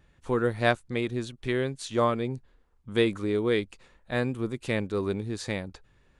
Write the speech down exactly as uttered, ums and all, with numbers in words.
Porter half made his appearance, yawning, vaguely awake, and with a candle in his hand.